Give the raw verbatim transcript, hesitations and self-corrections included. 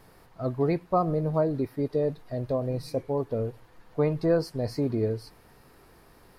Agrippa meanwhile defeated Antony's supporter, Quintius Nasidius.